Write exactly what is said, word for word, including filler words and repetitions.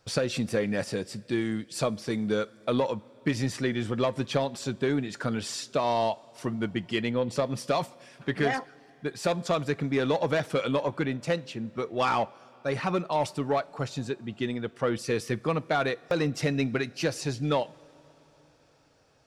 conversation today, Netta, to do something that a lot of business leaders would love the chance to do, and it's kind of start from the beginning on some stuff, because yeah. sometimes there can be a lot of effort, a lot of good intention, but wow, they haven't asked the right questions at the beginning of the process. They've gone about it well intending, but it just has not